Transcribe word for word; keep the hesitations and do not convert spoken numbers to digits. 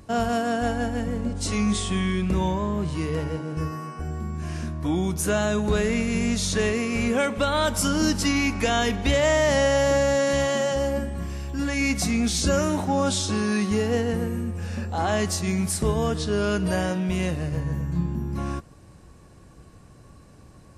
爱情许诺言，不再为谁而把自己改变。历经生活试验，爱情挫折难免。